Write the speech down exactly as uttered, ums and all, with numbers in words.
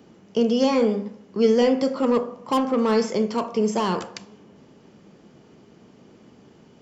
In the end, we learn to com- compromise and talk things out.